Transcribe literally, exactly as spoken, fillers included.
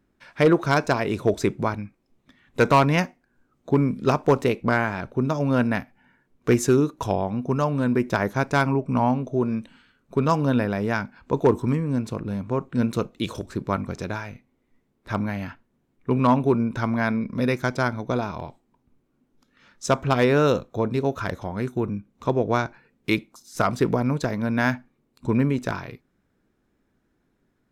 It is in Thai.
ให้ลูกค้าจ่ายอีกหกสิบวันแต่ตอนนี้คุณรับโปรเจกต์มาคุณต้องเอาเงินน่ะไปซื้อของคุณต้องเอาเงินไปจ่ายค่าจ้างลูกน้องคุณคุณต้องเอาเงินหลายๆอย่างปรากฏคุณไม่มีเงินสดเลยเพราะเงินสดอีกหกสิบวันกว่าจะได้ทำไงอ่ะลูกน้องคุณทำงานไม่ได้ค่าจ้างเขาก็ลาออกซัพพลายเออร์คนที่เขาขายของให้คุณเขาบอกว่าอีกสามสิบวันต้องจ่ายเงินนะคุณไม่มีจ่าย